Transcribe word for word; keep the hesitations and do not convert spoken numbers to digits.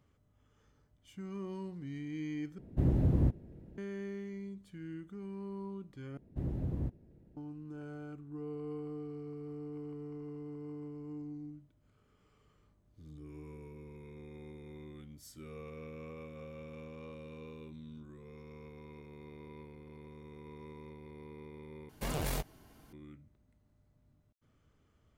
Show me the way to go down that road. Lonesome road.